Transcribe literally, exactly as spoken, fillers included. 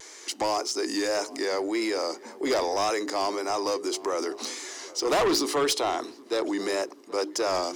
response that, yeah, yeah, we uh, we got a lot in common. I love this brother. So that was the first time that we met. But uh,